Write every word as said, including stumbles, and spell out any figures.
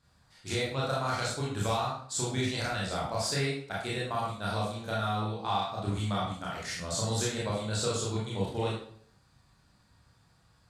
že jakmile tam máš aspoň dva souběžně hrané zápasy, tak jeden má být na hlavním kanálu a, a druhý má být na Actionu. A samozřejmě bavíme se o sobotním odpolední.